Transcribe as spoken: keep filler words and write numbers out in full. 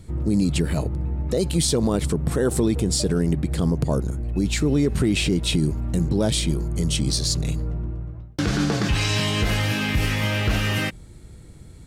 We need your help. Thank you so much for prayerfully considering to become a partner. We truly appreciate you and bless you in Jesus' name.